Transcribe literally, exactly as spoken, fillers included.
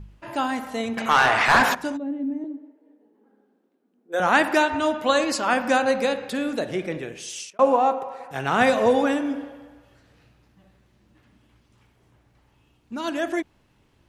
I think I have to let him in? That I've got no place I've got to get to, that he can just show up and I owe him? Not every